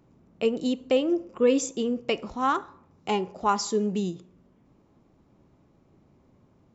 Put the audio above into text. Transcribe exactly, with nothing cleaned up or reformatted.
Eng Yee Peng, Grace Yin Peck Ha, and Kwa Soon Bee.